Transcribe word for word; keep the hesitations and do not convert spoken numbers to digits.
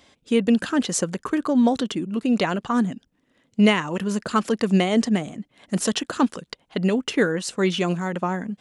He had been conscious of the critical multitude looking down upon him. Now it was a conflict of man to man, and such a conflict had no terrors for his young heart of iron.